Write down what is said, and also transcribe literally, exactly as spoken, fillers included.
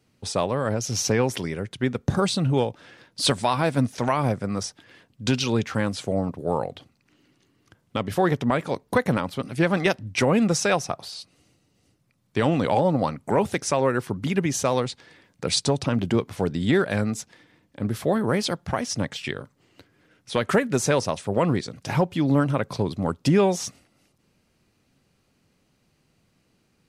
seller or as a sales leader to be the person who will survive and thrive in this digitally transformed world. Now, before we get to Michael, a quick announcement. If you haven't yet joined the Sales House, the only all-in-one growth accelerator for B two B sellers, there's still time to do it before the year ends and before we raise our price next year. So I created the Sales House for one reason, to help you learn how to close more deals,